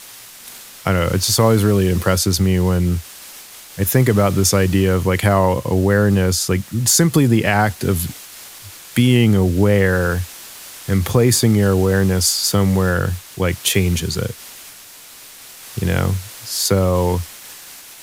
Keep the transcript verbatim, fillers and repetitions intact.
I don't know, it just always really impresses me when I think about this idea of like how awareness, like simply the act of being aware and placing your awareness somewhere like changes it, you know? So